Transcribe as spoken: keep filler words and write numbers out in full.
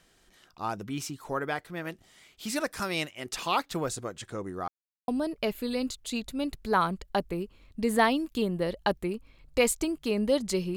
uh, the B C quarterback commitment. He's going to come in and talk to us about Jacoby Robinson. Common Effluent Treatment Plant ਅਤੇ Design ਕੇਂਦਰ ਅਤੇ Testing ਕੇਂਦਰ ਜਿਹੇ